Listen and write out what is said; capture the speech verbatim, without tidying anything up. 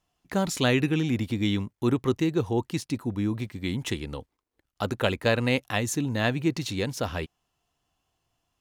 കളിക്കാർ സ്ലൈഡുകളിൽ ഇരിക്കുകയും ഒരു പ്രത്യേക ഹോക്കി സ്റ്റിക്ക് ഉപയോഗിക്കുകയും ചെയ്യുന്നു, അത് കളിക്കാരനെ ഐസിൽ നാവിഗേറ്റ് ചെയ്യാൻ സഹായിക്കുന്നു.